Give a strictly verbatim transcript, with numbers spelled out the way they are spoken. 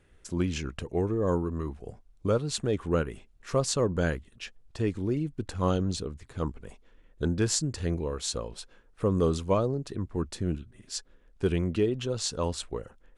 leisure to order our removal. Let us make ready, truss our baggage, take leave betimes of the company, and disentangle ourselves from those violent importunities that engage us elsewhere,